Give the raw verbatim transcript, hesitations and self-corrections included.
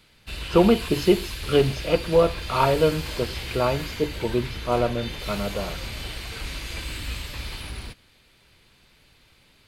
Somit besitzt Prince Edward Island das kleinste Provinzparlament Kanadas.